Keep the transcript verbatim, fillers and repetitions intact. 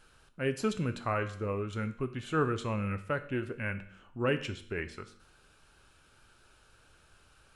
I had systematized those and put the service on an effective and righteous basis.